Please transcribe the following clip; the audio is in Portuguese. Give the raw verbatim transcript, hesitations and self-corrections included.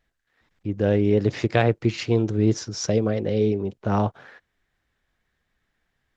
E daí ele fica repetindo isso, say my name e tal.